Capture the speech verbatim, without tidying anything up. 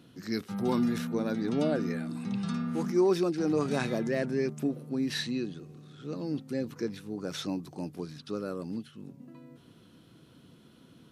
que como me ficou na memória, porque hoje é um treinador gargalhado é pouco conhecido. Já há um tempo que a divulgação do compositor era muito